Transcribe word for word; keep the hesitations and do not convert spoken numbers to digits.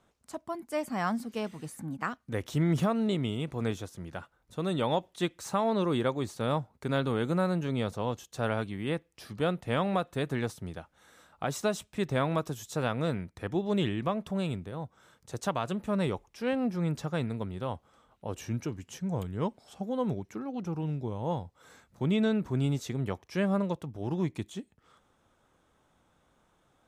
첫 번째 사연 소개해 보겠습니다. 네, 김현님이 보내주셨습니다. 저는 영업직 사원으로 일하고 있어요. 그날도 외근하는 중이어서 주차를 하기 위해 주변 대형마트에 들렸습니다. 아시다시피 대형마트 주차장은 대부분이 일방 통행인데요. 제 차 맞은편에 역주행 중인 차가 있는 겁니다. 아, 진짜 미친 거 아니야? 사고 나면 어쩌려고 저러는 거야? 본인은 본인이 지금 역주행하는 것도 모르고 있겠지?